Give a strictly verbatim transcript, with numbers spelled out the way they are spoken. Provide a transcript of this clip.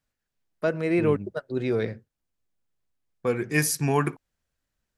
पर मेरी रोटी हम्म। तंदूरी होए। पर इस मोड